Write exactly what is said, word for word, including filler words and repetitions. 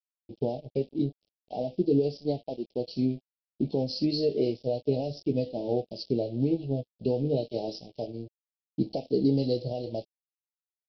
de toit. En fait, ils, à l'Afrique de l'Ouest, il n'y a pas de toiture. Ils construisent et c'est la terrasse qu'ils mettent en haut parce que la nuit, ils vont dormir dans la terrasse en famille. Ils tapent, ils mettent les draps, les matins.